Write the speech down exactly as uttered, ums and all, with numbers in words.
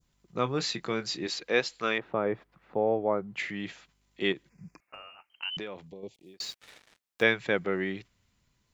Number sequence is S nine five four one three eight. Date of birth is ten February